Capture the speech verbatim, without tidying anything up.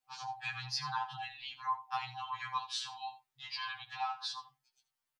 Fu ben menzionato nel libro I Know You Got Soul di Jeremy Clarkson.